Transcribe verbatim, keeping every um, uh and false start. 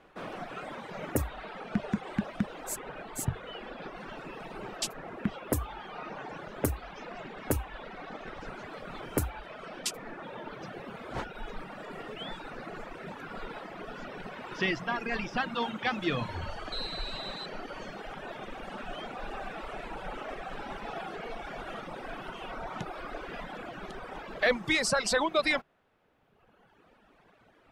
Se está realizando un cambio. Empieza el segundo tiempo.